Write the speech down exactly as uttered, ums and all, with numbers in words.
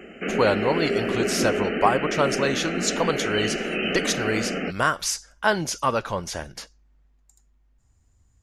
where normally includes several Bible translations, commentaries, dictionaries, maps, and other content.